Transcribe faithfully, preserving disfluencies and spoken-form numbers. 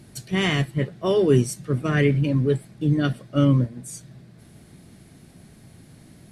His path had always provided him with enough omens.